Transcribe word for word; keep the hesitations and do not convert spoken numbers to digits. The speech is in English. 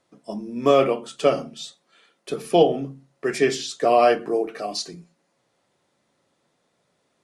on Murdoch's terms to form British Sky Broadcasting.